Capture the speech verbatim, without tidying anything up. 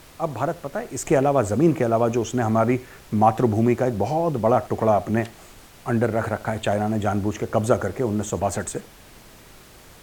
अब भारत पता है इसके अलावा, ज़मीन के अलावा जो उसने हमारी मातृभूमि का एक बहुत बड़ा टुकड़ा अपने अंडर रख रखा है, चाइना ने जानबूझ के कब्जा करके उन्नीस सौ बासठ से,